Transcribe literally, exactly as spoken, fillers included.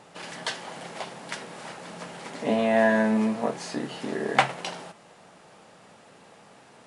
And let's see here.